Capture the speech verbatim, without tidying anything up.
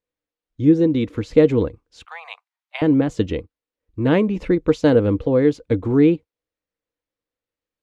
Use Indeed for scheduling, screening, and messaging. ninety-three percent of employers agree